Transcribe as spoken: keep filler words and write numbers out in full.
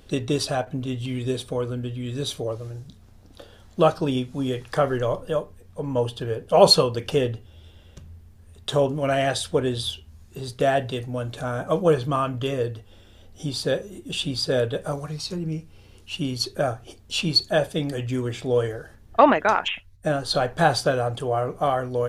did this happen? Did you do this for them? Did you do this for them? And luckily, we had covered all, most of it. Also, the kid told me when I asked what his his dad did one time, oh, what his mom did. He said, she said, oh, what did he say to me? She's uh, she's effing a Jewish lawyer. Oh my gosh! And uh, so I passed that on to our our lawyer.